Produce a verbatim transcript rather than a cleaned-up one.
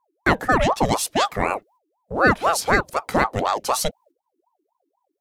According to the speaker, what has helped the company to succeed?